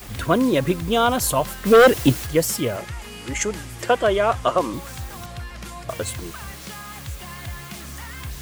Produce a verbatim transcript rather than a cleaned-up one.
ध्वन्यभिज्ञानसाफ्ट्वेर् इत्यस्य विशुद्धतया अहम् अस्मि।